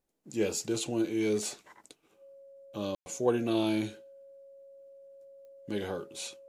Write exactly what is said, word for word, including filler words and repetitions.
yes, this one is uh, forty-nine megahertz.